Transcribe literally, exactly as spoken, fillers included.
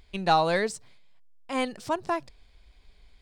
dollars. And fun fact,